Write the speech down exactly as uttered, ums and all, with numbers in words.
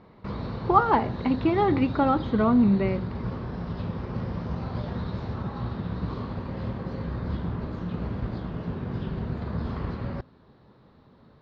What? I cannot recall what's wrong in that.